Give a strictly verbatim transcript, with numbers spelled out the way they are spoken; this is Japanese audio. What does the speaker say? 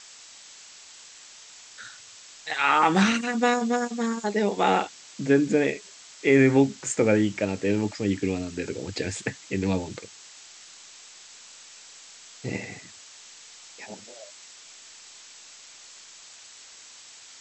ああ、まあまあまあまあ、でもまあ、全然 N ボックスとかでいいかなって、N ボックスもいい車なんでとか思っちゃいますね。N ワゴンとか。ええいや